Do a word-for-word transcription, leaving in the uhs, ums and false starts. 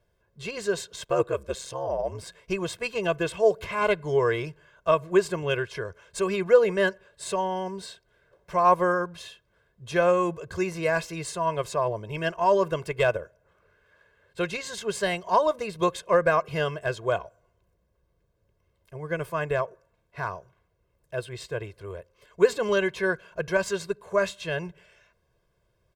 Jesus spoke of the Psalms. He was speaking of this whole category of wisdom literature. So he really meant Psalms, Proverbs, Job, Ecclesiastes, Song of Solomon. He meant all of them together. So Jesus was saying all of these books are about him as well. And we're going to find out how as we study through it. Wisdom literature addresses the question,